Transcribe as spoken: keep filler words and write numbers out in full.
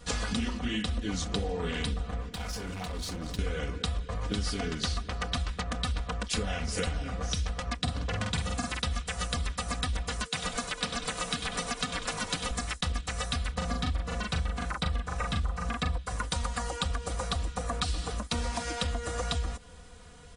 New beat is boring. Acid house is dead. This is trance dance.